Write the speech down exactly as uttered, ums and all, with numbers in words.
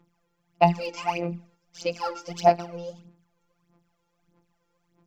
Very tired, she comes to check on me.